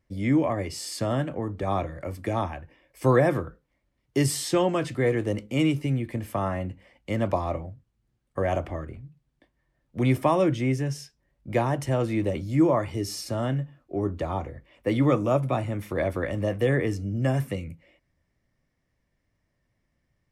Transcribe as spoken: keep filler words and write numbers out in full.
you are a son or daughter of God forever is so much greater than anything you can find in a bottle or at a party. When you follow Jesus, God tells you that you are his son or daughter, that you are loved by him forever, and that there is nothing